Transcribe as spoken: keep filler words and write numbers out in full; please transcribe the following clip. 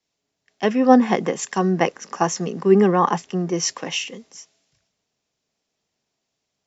Everyone had that scumbag classmate going around asking these questions